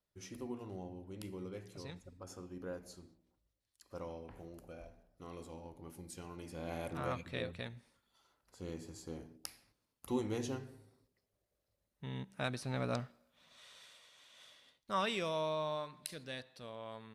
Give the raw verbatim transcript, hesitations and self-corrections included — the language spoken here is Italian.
È uscito quello nuovo, quindi quello Ah vecchio sì? si è abbassato di prezzo. Però comunque non lo so come funzionano i Ah, ok, server. ok. Sì, sì, sì. Tu invece? Mm, eh, bisogna vedere. No, io ti ho detto,